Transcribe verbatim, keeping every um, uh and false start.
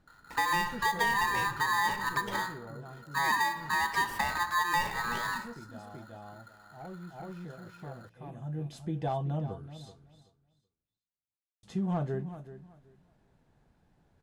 All users share eight hundred speed dial numbers. two hundred